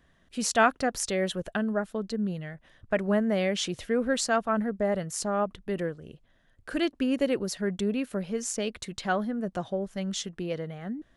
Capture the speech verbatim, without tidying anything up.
He stalked upstairs with unruffled demeanor, but when there she threw herself on her bed and sobbed bitterly. Could it be that it was her duty for his sake to tell him that the whole thing should be at an end?